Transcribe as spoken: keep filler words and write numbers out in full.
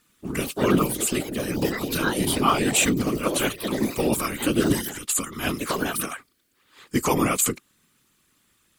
Ordet Orlovslinga är dikten i maj tjugohundratretton påverkade livet för människorna där. Vi kommer att för